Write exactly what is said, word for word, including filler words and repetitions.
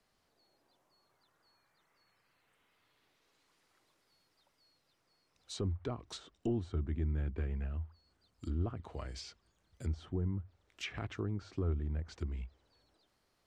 Some ducks also begin their day now, likewise, and swim chattering slowly next to me.